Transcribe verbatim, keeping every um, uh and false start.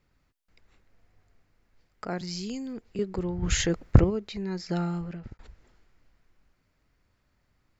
корзину игрушек про динозавров